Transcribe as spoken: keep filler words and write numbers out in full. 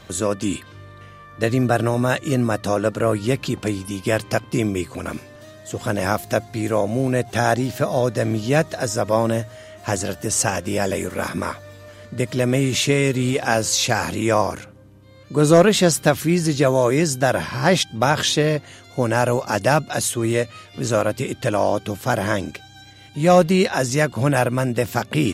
آزادی. در این برنامه این مطالب را یکی پی دیگر تقدیم می کنم. سخن هفته پیرامون تعریف آدمیت از زبان حضرت سعدی علیه الرحمه. دکلمه شعری از شهریار. گزارش از تفویض جوایز در هشت بخش هنر و ادب از سوی وزارت اطلاعات و فرهنگ. یادی از یک هنرمند فقید.